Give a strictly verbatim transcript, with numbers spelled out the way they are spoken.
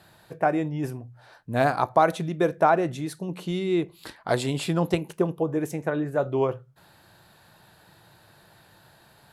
libertarianismo, né? A parte libertária diz com que a gente não tem que ter um poder centralizador.